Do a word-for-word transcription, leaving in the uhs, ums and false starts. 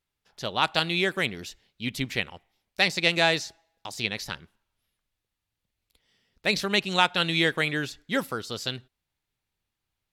to Locked On New York Rangers YouTube channel. Thanks again, guys. I'll see you next time. Thanks for making Locked On New York Rangers your first listen